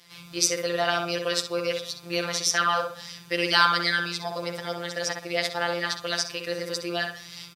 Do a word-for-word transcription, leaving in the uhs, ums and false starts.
y se celebrarán miércoles, jueves, viernes y sábado, pero ya mañana mismo comienzan algunas de las actividades paralelas con las que Crece Festival